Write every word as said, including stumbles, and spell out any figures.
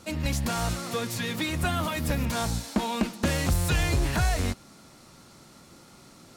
Denk nicht nach, Dolce Vita heute Nacht und